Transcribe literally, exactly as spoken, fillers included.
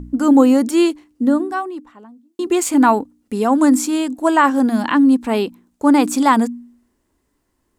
गोमोयो दि नों गावनि फालांगिनि बेसेनाव बेयाव मोनसे गला होनो आंनिफ्राय गनायथि लानो।